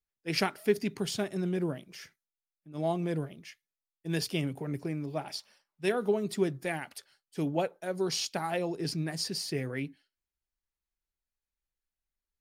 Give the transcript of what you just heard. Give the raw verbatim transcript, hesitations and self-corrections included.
They shot fifty percent in the mid-range, in the long mid-range in this game, according to Cleaning the Glass. They are going to adapt to whatever style is necessary